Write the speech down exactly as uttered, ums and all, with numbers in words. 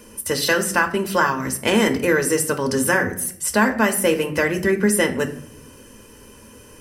to show-stopping flowers and irresistible desserts, start by saving thirty-three percent with